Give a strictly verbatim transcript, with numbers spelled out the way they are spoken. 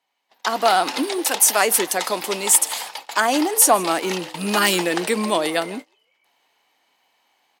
Aber mh, verzweifelter Komponist, einen Sommer in meinen Gemäuern.